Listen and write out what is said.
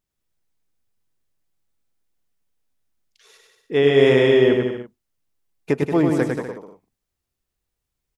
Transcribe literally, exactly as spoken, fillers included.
Eh, ¿qué tipo de insecto?